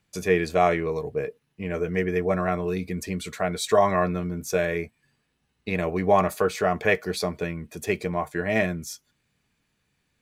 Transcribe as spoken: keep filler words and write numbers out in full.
his value a little bit. You know, that maybe they went around the league and teams were trying to strong arm them and say, you know, we want a first round pick or something to take him off your hands.